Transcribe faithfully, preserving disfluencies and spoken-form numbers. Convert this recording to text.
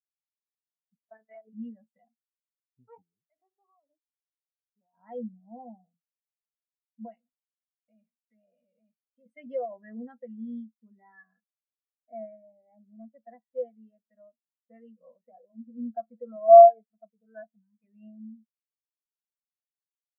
parte del nido, o sea. Uh-huh. Esos jugadores. Ay, no. Bueno, este, qué sé yo, veo una película, eh, alguna que otra serie, pero te digo, o sea, un, un capítulo hoy, otro capítulo la semana que viene.